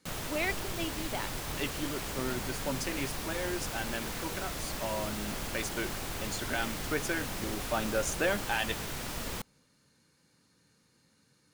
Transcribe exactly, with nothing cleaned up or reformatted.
Where can they do that? If you look for The Spontaneous Players and then the Coconuts on Facebook, Instagram, Twitter, you'll find us there. And if